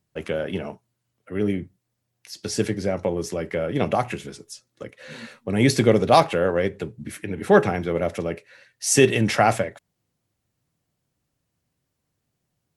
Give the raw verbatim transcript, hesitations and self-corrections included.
like a, you know, a really specific example is like, uh, you know, doctor's visits. Like when I used to go to the doctor, right, the, in the before times, I would have to like sit in traffic